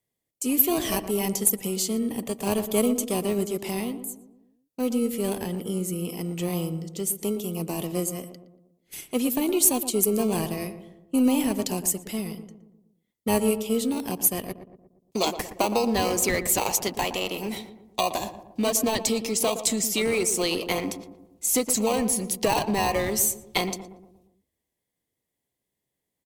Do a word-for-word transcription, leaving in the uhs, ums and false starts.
Do you feel happy anticipation at the thought of getting together with your parents? Or do you feel uneasy and drained just thinking about a visit? If you find yourself choosing the latter, you may have a toxic parent. Now the occasional upset or Look, Bumble knows you're exhausted by dating. All the must not take yourself too seriously and six one since that matters and